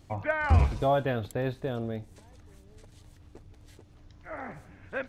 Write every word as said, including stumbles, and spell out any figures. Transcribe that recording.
Oh, the guy downstairs down me.